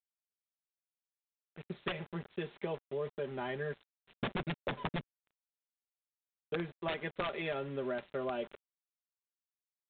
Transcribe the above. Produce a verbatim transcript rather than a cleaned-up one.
San Francisco fourth and Niners. There's like it's all yeah, and the rest are like